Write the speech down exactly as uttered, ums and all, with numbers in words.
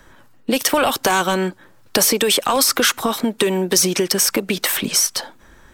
liegt wohl auch daran, dass sie durch ausgesprochen dünn besiedeltes Gebiet fließt.